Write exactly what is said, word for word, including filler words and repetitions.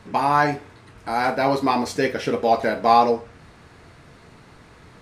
Bye. Uh, that was my mistake. I should have bought that bottle.